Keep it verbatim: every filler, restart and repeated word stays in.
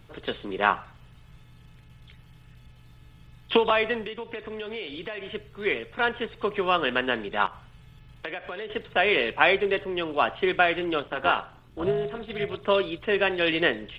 붙였습니다. 조 바이든 미국 대통령이 이달 이십구일 프란치스코 교황을 만납니다. 백악관은 십사일 바이든 대통령과 질 바이든 여사가 오는 삼십일부터 이틀간 열리는